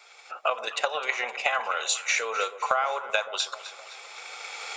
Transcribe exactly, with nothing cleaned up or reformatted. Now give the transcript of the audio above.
of the television cameras showed a crowd that was